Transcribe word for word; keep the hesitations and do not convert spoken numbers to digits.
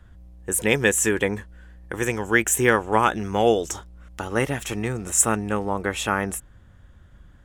His name is soothing. Everything reeks here of rotten mold. By late afternoon, the sun no longer shines.